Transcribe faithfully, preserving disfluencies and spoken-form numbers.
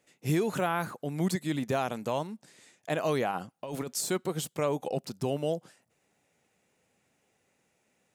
Heel graag ontmoet ik jullie daar en dan. En oh ja, over dat suppen gesproken op de Dommel.